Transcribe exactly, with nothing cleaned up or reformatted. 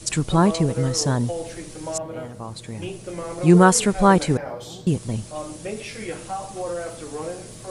Reply to it, my son. Anne of Austria. You must reply to it immediately. Make sure you hot water after running.